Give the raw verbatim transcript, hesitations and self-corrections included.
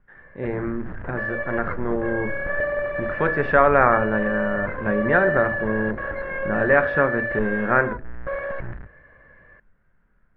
אז אנחנו נקפוץ ישר לעניין, ואנחנו נעלה עכשיו את רן.